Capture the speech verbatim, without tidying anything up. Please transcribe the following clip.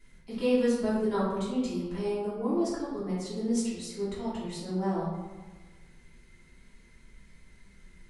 It gave us both an opportunity of paying the warmest compliments to the mistress who had taught her so well.